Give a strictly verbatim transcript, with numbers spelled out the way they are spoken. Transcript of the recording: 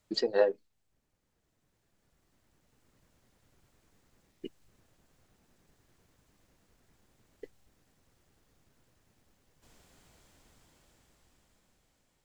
से है।